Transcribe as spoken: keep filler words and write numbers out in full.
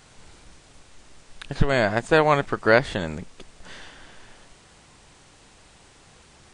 Actually, wait, I said I wanted progression in the